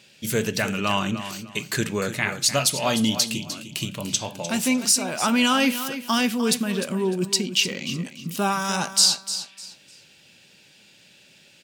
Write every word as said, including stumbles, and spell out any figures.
further down the line it could work out. So that's what I need to keep keep on top of. I think so. I mean, I've I've always made it a rule with teaching that